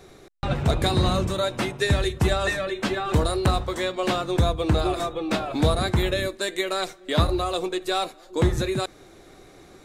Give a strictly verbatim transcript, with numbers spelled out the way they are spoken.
लाल तुरा चीते वाली चाल थोड़ा नाप के बना दूंगा बंदा मारा गेड़े उत्ते गेड़ा यार नाल हुंदे चार कोई जरी दा